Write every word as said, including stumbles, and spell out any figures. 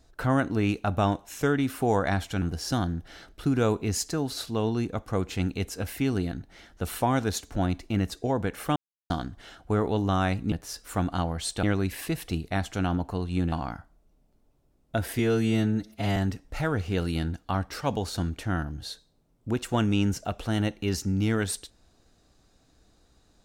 Currently about thirty-four astronomical from the Sun, Pluto is still slowly approaching its aphelion, the farthest point in its orbit from the Sun, where it will lie minutes from our star, nearly fifty astronomical units. Aphelion and perihelion are troublesome terms. Which one means a planet is nearest